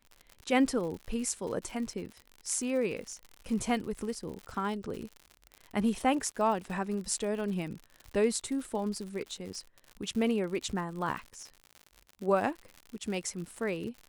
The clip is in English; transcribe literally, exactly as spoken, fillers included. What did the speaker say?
Gentle, peaceful, attentive, serious, content with little, kindly. And he thanks God for having bestowed on him those two forms of riches which many a rich man lacks: work, which makes him free,